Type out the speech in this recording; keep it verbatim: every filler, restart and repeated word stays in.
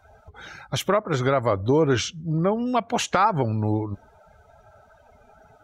As próprias gravadoras não apostavam no,